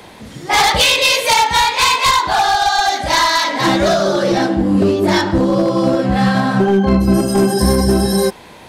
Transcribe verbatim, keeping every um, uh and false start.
lakini sepanda boda na roho yangu itapona.